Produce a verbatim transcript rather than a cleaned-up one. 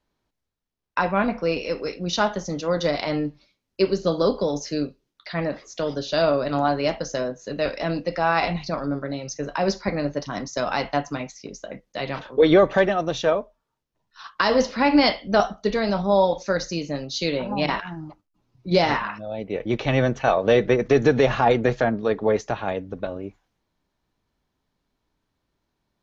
ironically, it, we shot this in Georgia, and it was the locals who kind of stole the show in a lot of the episodes. So the, um, the guy, and I don't remember names because I was pregnant at the time, so I, that's my excuse. I, I don't. Well, you were pregnant on the show? I was pregnant the, the, during the whole first season shooting. Oh, yeah, wow. Yeah. I have no idea. You can't even tell. They, they, they did they hide? They found like ways to hide the belly.